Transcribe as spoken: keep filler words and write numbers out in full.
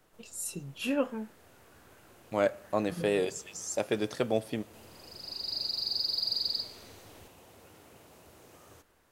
C'est dur, hein. Ouais, en effet, euh, c'est- ça fait de très bons films.